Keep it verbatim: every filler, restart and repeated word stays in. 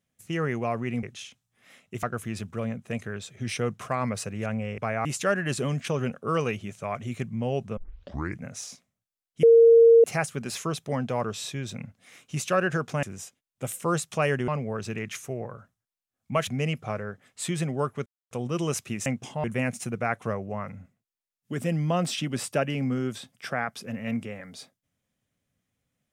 theory while reading age. Biographies of brilliant thinkers who showed promise at a young age. He started his own children early, he thought. He could mold them to greatness. He test with his firstborn daughter, Susan. He started her playing as the first player to Pawn Wars at age four. Much mini putter, Susan worked with the littlest piece, and Pawn advanced to the back row one. Within months, she was studying moves, traps, and endgames.